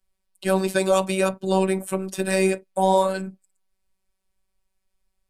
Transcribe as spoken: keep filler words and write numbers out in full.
The only thing I'll be uploading from today on